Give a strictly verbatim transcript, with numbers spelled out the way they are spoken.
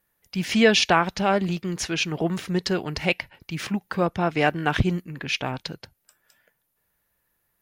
Die vier Starter liegen zwischen Rumpfmitte und Heck, die Flugkörper werden nach hinten gestartet.